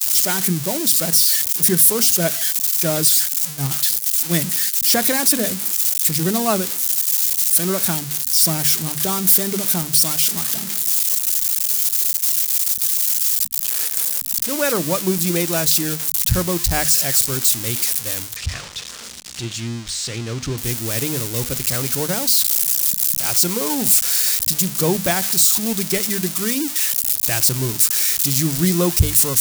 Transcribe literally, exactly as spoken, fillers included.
back in bonus bets if your first bet does not win. Check it out today, because you're going to love it. FanDuel.com slash locked on. FanDuel.com slash locked on. No matter what moves you made last year, TurboTax experts make them count. Did you say no to a big wedding and elope at the county courthouse? That's a move. Did you go back to school to get your degree? That's a move. Did you relocate for a